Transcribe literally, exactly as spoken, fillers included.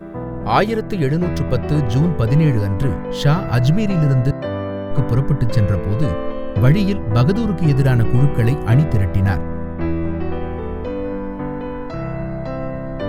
ஆயிரத்து எழுநூற்று பத்து ஜூன் பதினேழு அன்று ஷா அஜ்மீரிலிருந்து புறப்பட்டுச் சென்றபோது வழியில் பகதூருக்கு எதிரான குழுக்களை அணி திரட்டினார்.